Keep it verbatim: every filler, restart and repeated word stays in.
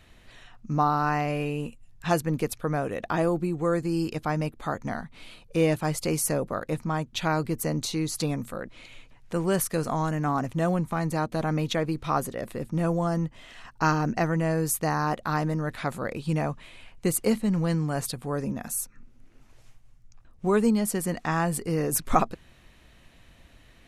my husband gets promoted. I will be worthy if I make partner, if I stay sober, if my child gets into Stanford. The list goes on and on. If no one finds out that I'm H I V positive, if no one um, ever knows that I'm in recovery, you know, this if and when list of worthiness. Worthiness is an as-is prop.